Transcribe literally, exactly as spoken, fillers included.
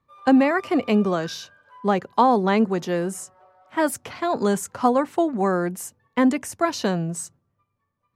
American English, like all languages, has countless colorful words and expressions.